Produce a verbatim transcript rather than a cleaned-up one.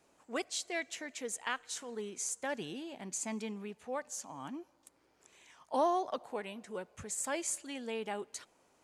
which their churches actually study and send in reports on, all according to a precisely laid out